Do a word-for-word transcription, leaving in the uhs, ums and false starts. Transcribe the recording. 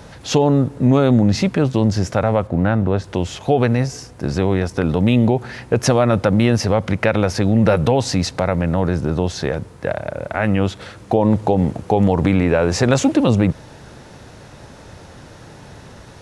Son nueve municipios donde se estará vacunando a estos jóvenes desde hoy hasta el domingo. Esta semana también se va a aplicar la segunda dosis para menores de doce años con comorbilidades. En las últimas veinte